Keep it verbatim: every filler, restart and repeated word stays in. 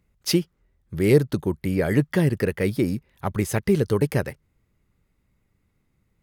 ச்சீ! வேர்த்து கொட்டி அழுக்கா இருக்குற கையை அப்படி சட்டையில தொடைக்காத.